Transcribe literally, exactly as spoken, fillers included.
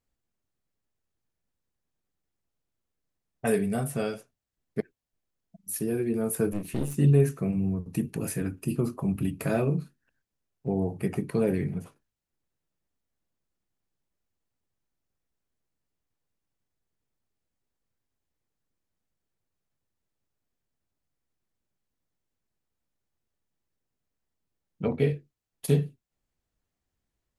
Adivinanzas. Sí, adivinanzas difíciles, como tipo acertijos complicados, o qué tipo de adivinanzas. Ok, sí.